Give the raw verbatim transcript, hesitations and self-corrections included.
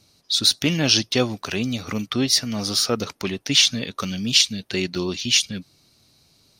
Суспільне життя в Україні ґрунтується на засадах політичної, економічної та ідеологічної